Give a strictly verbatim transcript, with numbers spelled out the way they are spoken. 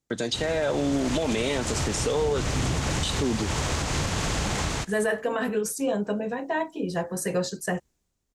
O importante é o momento, as pessoas, de tudo. Zezé de Camargo e Luciano também vai estar aqui, já que você gosta de certo